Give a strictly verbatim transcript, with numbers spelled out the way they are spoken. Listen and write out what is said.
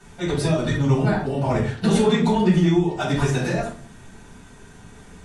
Comme ça, dès que nous l'aurons, on pourra en parler. Non seulement on commande des vidéos à des prestataires,